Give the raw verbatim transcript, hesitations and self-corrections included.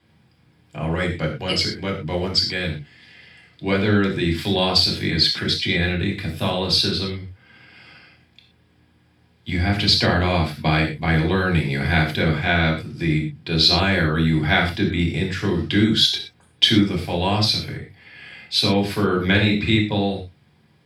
All right, but once it, but once again, whether the philosophy is Christianity, Catholicism, you have to start off by, by learning. You have to have the desire. You have to be introduced to the philosophy. So for many people,